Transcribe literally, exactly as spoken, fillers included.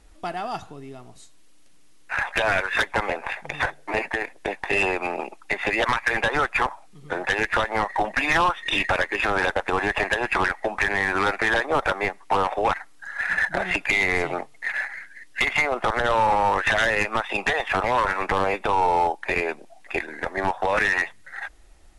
para abajo, digamos. Claro, exactamente, exactamente. Este, sería más treinta y ocho, uh-huh. treinta y ocho años cumplidos, y para aquellos de la categoría ochenta y ocho que los cumplen durante el año también pueden jugar. Bueno, así que sí, sí, un torneo ya es más intenso, ¿no? Es un torneito que, que los mismos jugadores